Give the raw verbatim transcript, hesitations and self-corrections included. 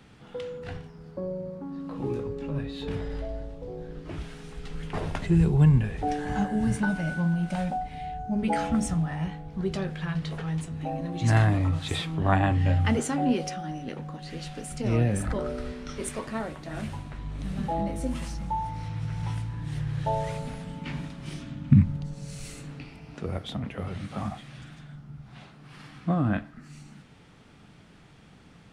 Cool little place. Look at the little window. I always love it when we don't, when we come somewhere and we don't plan to find something and then we just no, come across just somewhere. Random. And it's only a tiny little cottage, but still, yeah. it's got it's got character and, uh, and it's interesting. Hmm. Thought that was someone driving past. Right.